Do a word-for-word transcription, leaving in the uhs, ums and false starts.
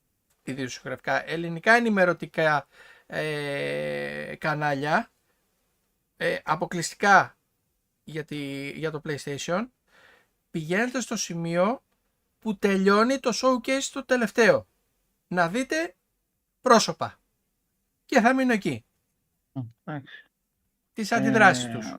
ειδησιογραφικά, ελληνικά ενημερωτικά ε, κανάλια, ε, αποκλειστικά για, τη, για το PlayStation, πηγαίνετε στο σημείο που τελειώνει το showcase το τελευταίο. Να δείτε πρόσωπα. Και θα μείνω εκεί. Mm. Τις αντιδράσεις ε, τους.